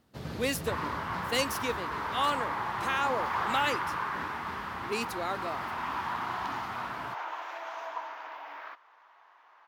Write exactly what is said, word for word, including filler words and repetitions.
wisdom, thanksgiving, honor, power, might be to our God.